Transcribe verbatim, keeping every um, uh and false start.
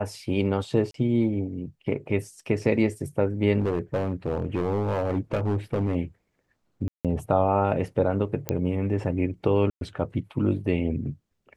Así, no sé si, qué, qué, es- qué series te estás viendo de pronto. Yo ahorita justo me, me estaba esperando que terminen de salir todos los capítulos